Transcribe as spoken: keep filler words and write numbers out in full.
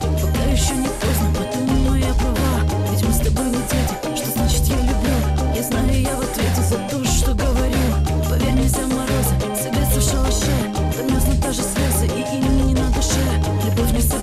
Пока еще не поздно, потому я права. Ведь мы с тобой не дети, что значит я люблю? Я знаю, я в ответе за то, что говорю. Поверь, нельзя морозы, согреться в шалаше. Там мерзнут даже слезы и имени на душе. Любовь не